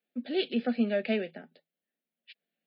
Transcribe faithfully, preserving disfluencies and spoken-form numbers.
Completely fucking okay with that.